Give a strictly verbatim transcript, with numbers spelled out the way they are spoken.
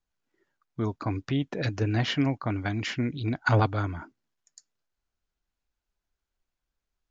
will compete at the national convention in Alabama.